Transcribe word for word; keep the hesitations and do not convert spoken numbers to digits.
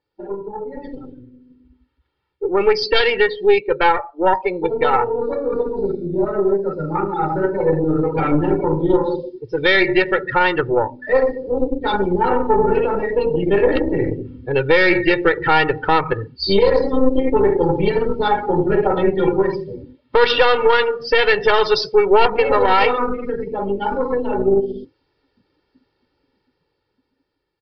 When we study this week about walking with God, it's a very different kind of walk, and a very different kind of confidence. First John one seven tells us if we walk in the light,